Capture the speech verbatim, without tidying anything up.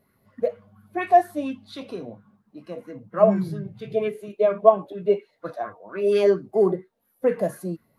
The fricassee chicken, you can see brown mm. chicken, you see they're brown today, but a real good fricassee